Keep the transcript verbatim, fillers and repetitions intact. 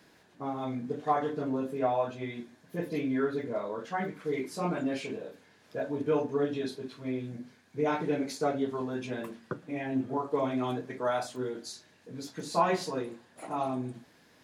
um, the Project on Lived Theology fifteen years ago, or trying to create some initiative that would build bridges between the academic study of religion and work going on at the grassroots. It was precisely um,